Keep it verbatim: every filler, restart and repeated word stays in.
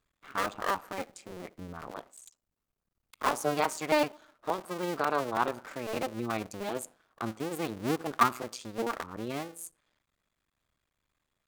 how to offer it to your email list. Also yesterday, hopefully you got a lot of creative new ideas on things that you can offer to your audience